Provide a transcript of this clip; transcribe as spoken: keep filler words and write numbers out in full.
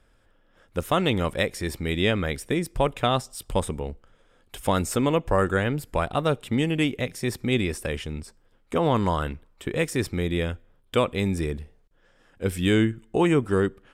The funding of Access Media makes these podcasts possible. To find similar programs by other community access media stations, go online to access media dot n z. If you or your group